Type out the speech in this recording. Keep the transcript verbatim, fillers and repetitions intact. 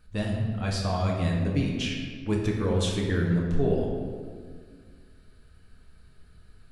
Then I saw again the beach, with the girl's figure in the pool.